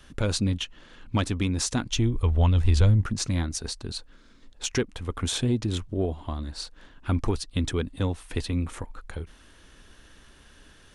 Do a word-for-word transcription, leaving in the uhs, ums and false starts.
personage might have been the statue of one of his own princely ancestors, stripped of a crusader's war harness and put into an ill-fitting frock coat.